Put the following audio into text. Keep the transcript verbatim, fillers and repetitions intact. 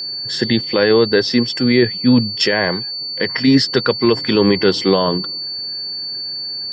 City flyover, there seems to be a huge jam, at least a couple of kilometers long.